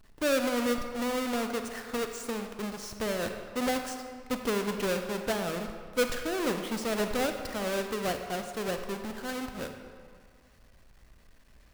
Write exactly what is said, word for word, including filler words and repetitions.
For a moment, Mary Margaret's heart sank in despair. The next, it gave a joyful bound, for turning, she saw the dark tower of the White House directly behind her.